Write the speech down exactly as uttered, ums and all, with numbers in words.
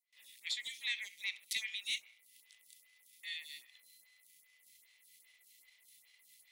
Ce que je voulais terminer, euh,